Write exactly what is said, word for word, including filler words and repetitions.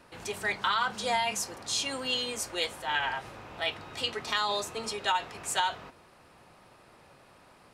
Different objects, with chewies, with uh, like paper towels, things your dog picks up.